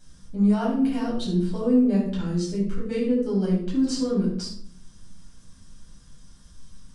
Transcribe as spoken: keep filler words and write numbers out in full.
In yachting caps and flowing neckties, they pervaded the lake to its limits.